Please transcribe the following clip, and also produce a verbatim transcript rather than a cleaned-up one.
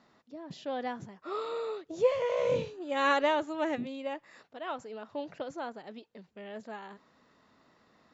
Yeah, sure. Then I was like, oh, yay! Yeah, then I was super happy. Then, but then I was in my home clothes, so I was like a bit embarrassed lah.